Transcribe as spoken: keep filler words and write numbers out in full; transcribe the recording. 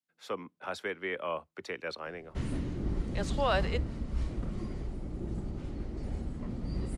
som har svært ved at betale deres regninger. Jeg tror, at et